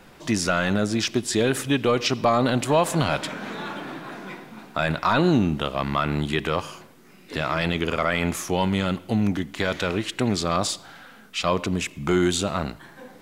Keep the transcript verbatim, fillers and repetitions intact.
Designer sie speziell für die Deutsche Bahn entworfen hat. Ein anderer Mann jedoch, der einige Reihen vor mir in umgekehrter Richtung saß, schaute mich böse an.